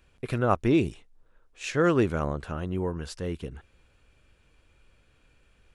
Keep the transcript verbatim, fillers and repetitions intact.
It cannot be. Surely, Valentine, you are mistaken.